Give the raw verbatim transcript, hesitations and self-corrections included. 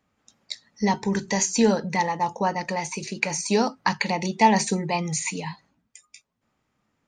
L'aportació de l'adequada classificació acredita la solvència.